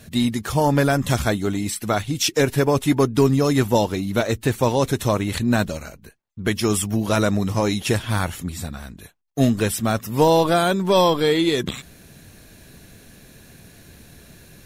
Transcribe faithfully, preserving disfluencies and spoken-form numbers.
دید کاملا تخیلی است و هیچ ارتباطی با دنیای واقعی و اتفاقات تاریخ ندارد، به جز بوقلمون‌هایی که حرف میزنند. اون قسمت واقعا واقعیه.